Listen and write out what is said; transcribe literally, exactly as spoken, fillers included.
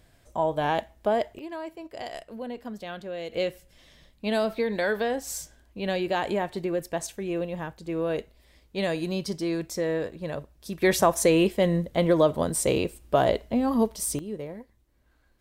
all that. But, you know, I think uh, when it comes down to it, if, you know, if you're nervous, you know, you got, you have to do what's best for you, and you have to do what, you know, you need to do to, you know, keep yourself safe and, and your loved ones safe. But, you know, hope to see you there.